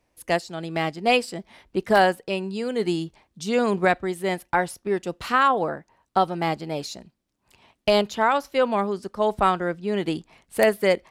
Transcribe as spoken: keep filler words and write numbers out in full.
discussion on imagination, because in Unity, June represents our spiritual power of imagination. And Charles Fillmore, who's the co-founder of Unity, says that